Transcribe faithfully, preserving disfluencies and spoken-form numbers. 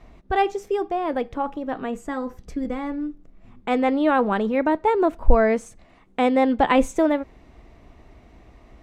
But I just feel bad, like, talking about myself to them. And then, you know, I want to hear about them, of course. And then, but I still never...